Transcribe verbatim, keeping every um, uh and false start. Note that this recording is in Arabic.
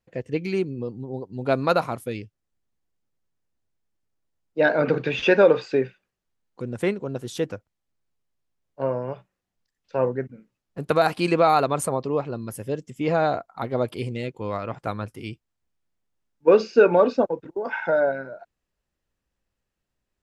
كانت رجلي م- م- مجمده حرفيا. يعني انت كنت في الشتاء ولا في الصيف؟ كنا فين؟ كنا في الشتاء. اه، صعب جدا. انت بقى احكي لي بقى على مرسى مطروح، لما سافرت فيها عجبك ايه هناك ورحت عملت ايه؟ بص، مرسى مطروح آه،